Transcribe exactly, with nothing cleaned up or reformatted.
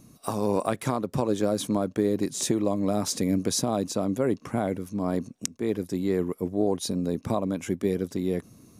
Oh, I can't apologise for my beard. It's too long-lasting. And besides, I'm very proud of my Beard of the Year awards in the Parliamentary Beard of the Year